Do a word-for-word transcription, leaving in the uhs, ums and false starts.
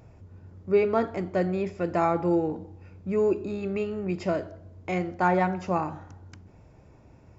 Raymond Anthony Fernando Eu Yee Ming Richard and Tanya Chua